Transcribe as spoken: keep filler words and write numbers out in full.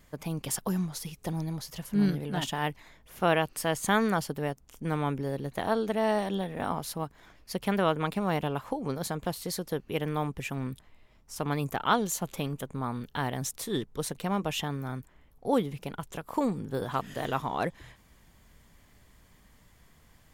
att tänka så här, oh, jag måste hitta någon, jag måste träffa någon, mm, jag vill vara kär. För att så här, sen, alltså du vet, när man blir lite äldre eller ja, så, så kan det vara att man kan vara i relation och sen plötsligt så typ är det någon person som man inte alls har tänkt att man är ens typ. Och så kan man bara känna en, oj vilken attraktion vi hade eller har.